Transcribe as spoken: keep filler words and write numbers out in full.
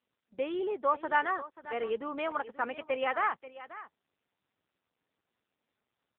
Daily dosa தானா? வேற எதுவுமே உனக்கு சமைக்க தெரியாதா? தெரியாதா?